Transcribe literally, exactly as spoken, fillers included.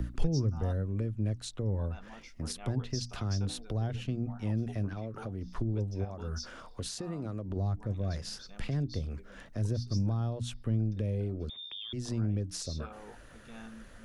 polar bear lived next door and spent his time splashing in and out of a pool of water or sitting on a block of ice, panting as if the mild spring day was freezing midsummer.